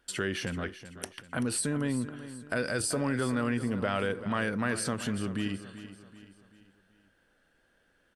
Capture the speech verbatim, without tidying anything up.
administration. Like, I'm assuming, as, as someone who doesn't know anything about it, my my assumptions would be